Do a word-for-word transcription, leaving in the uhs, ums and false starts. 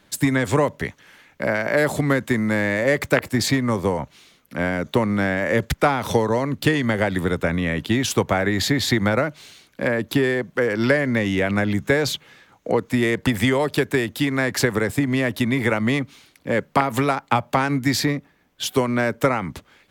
στην Ευρώπη. Έχουμε την έκτακτη σύνοδο των επτά χωρών και η Μεγάλη Βρετανία εκεί στο Παρίσι σήμερα και λένε οι αναλυτές ότι επιδιώκεται εκεί να εξευρεθεί μια κοινή γραμμή, παύλα απάντηση στον Τραμπ.